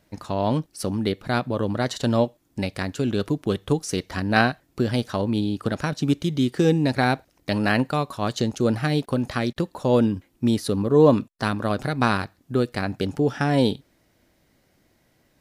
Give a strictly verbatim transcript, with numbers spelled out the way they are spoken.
ของสมเด็จพระบรมราชชนกในการช่วยเหลือผู้ป่วยทุกสถานะเพื่อให้เขามีคุณภาพชีวิตที่ดีขึ้นนะครับดังนั้นก็ขอเชิญชวนให้คนไทยทุกคนมีส่วนร่วมตามรอยพระบาทโดยการเป็นผู้ให้